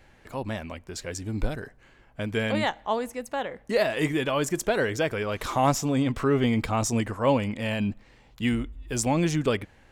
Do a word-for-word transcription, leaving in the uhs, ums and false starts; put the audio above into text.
like, oh man, like this guy's even better. And then, oh yeah, always gets better. Yeah, it, it always gets better. Exactly. Like constantly improving and constantly growing. And you, as long as you like